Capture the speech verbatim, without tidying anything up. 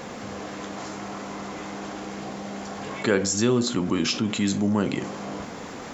как сделать любые штуки из бумаги